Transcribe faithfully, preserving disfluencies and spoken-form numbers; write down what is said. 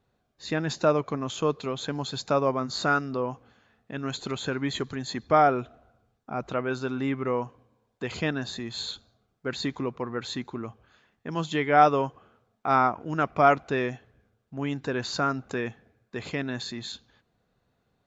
Si han estado con nosotros, hemos estado avanzando en nuestro servicio principal a través del libro de Génesis, versículo por versículo. Hemos llegado a una parte muy interesante de Génesis.